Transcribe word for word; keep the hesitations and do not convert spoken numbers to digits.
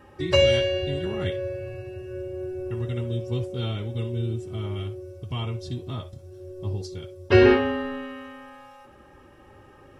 D flat, and you're right. And we're gonna move both. Uh, we're gonna move uh, the bottom two up a whole step.